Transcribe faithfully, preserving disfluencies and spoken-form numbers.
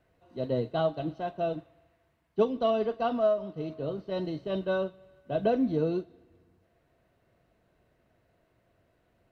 và đề cao cảnh giác hơn. Chúng tôi rất cảm ơn ông thị trưởng Sandy Sanders đã đến dự